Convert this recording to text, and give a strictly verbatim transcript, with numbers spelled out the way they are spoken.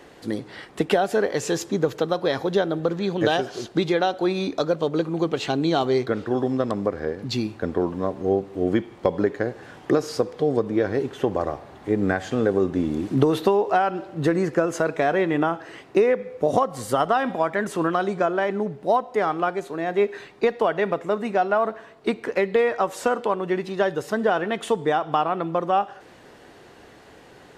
ਨੇ ਤੇ ਕਿਆ ਸਰ ਐਸਐਸਪੀ ਦਫ਼ਤਰ ਦਾ ਕੋਈ ਇਹੋ ਜਿਹਾ ਨੰਬਰ ਵੀ ਹੁੰਦਾ ਹੈ ਵੀ ਜਿਹੜਾ ਕੋਈ ਅਗਰ ਪਬਲਿਕ ਨੂੰ ਕੋਈ ਪਰੇਸ਼ਾਨੀ ਆਵੇ? ਕੰਟਰੋਲ ਰੂਮ ਦਾ ਨੰਬਰ ਹੈ ਜੀ, ਕੰਟਰੋਲ ਰੂਮ ਉਹ ਉਹ ਵੀ ਪਬਲਿਕ ਹੈ, ਪਲੱਸ ਸਭ ਤੋਂ ਵਧੀਆ ਹੈ ਇੱਕ ਸੌ ਬਾਰਾਂ, ਇਹ ਨੈਸ਼ਨਲ ਲੈਵਲ ਦੀ। ਦੋਸਤੋ ਜਿਹੜੀ ਗੱਲ ਸਰ ਕਹਿ ਰਹੇ ਨੇ ਨਾ, ਇਹ ਬਹੁਤ ਜ਼ਿਆਦਾ ਇੰਪੋਰਟੈਂਟ ਸੁਣਨ ਵਾਲੀ ਗੱਲ ਹੈ, ਇਹਨੂੰ ਬਹੁਤ ਧਿਆਨ ਲਾ ਕੇ ਸੁਣਿਆ ਜੇ, ਇਹ ਤੁਹਾਡੇ ਮਤਲਬ ਦੀ ਗੱਲ ਹੈ। ਔਰ ਇੱਕ ਐਡੇ ਅਫਸਰ ਤੁਹਾਨੂੰ ਜਿਹੜੀ ਚੀਜ਼ ਅੱਜ ਦੱਸਣ ਜਾ ਰਹੇ ਨੇ ਇੱਕ ਸੌ ਬਾਰਾਂ ਨੰਬਰ ਦਾ